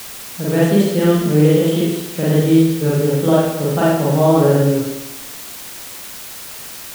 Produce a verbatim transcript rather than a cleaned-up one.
Aggressive sales relationship strategies will be employed to fight for more revenue.